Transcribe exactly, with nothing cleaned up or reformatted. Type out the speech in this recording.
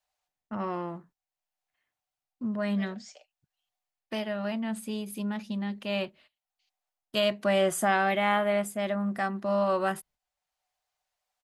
Oh, bueno, sí. Pero bueno, sí, sí imagino que, que pues ahora debe ser un campo bastante